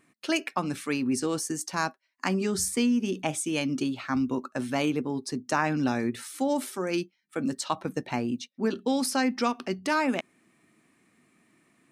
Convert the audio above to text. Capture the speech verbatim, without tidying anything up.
Click on the free resources tab and you'll see the S E N D handbook available to download for free from the top of the page. We'll also drop a direct